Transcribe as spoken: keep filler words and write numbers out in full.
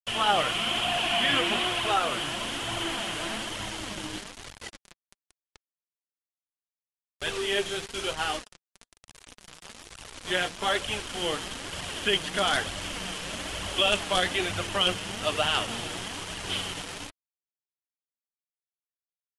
Flowers. Beautiful flowers. That's the entrance to the house. You have parking for six cars, plus parking at the front of the house.